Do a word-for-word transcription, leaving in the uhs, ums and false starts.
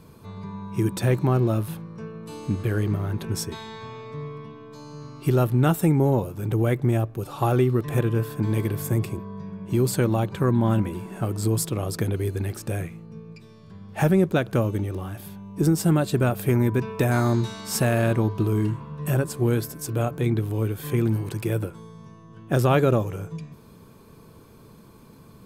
He would take my love and bury mine to the sea. He loved nothing more than to wake me up with highly repetitive and negative thinking. He also liked to remind me how exhausted I was going to be the next day. Having a black dog in your life isn't so much about feeling a bit down, sad or blue. At its worst, it's about being devoid of feeling altogether. As I got older,